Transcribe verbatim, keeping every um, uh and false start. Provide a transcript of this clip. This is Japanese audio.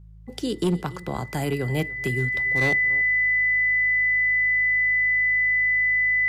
大きいインパクトを与えるよねっていうところ。